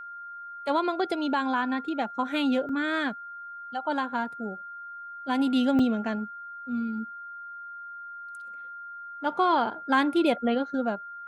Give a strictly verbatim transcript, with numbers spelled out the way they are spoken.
แต่ว่ามันก็จะมีบางร้านนะที่แบบเขาให้เยอะมากแล้วก็ราคาถูกร้านดีๆก็มีเหมือนกันอืมแล้วก็ร้านที่เด็ดเลยก็คือแบบ